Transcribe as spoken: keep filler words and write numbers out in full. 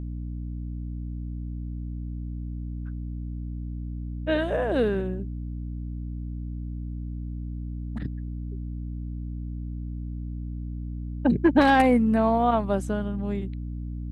Uh. Ay, no, ambas son muy